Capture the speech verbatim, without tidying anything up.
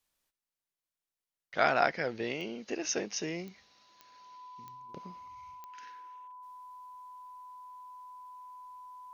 Caraca, bem interessante isso aí, hein?